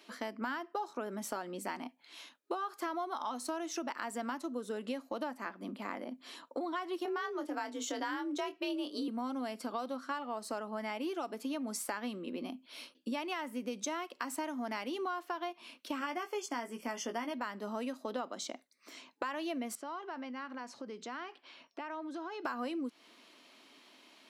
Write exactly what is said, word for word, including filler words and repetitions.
خدمت باغ رو مثال میزنه. باغ تمام آثارش رو به عظمت و بزرگی خدا تقدیم کرده. اونقدری که من متوجه شدم جک بین ایمان و اعتقاد و خلق آثار هنری رابطه مستقیم میبینه. یعنی از دید جک اثر هنری موفقه که هدفش نزدیکتر شدن بنده های خدا باشه. برای مثال و به نقل از خود جک در آموزه های بهایی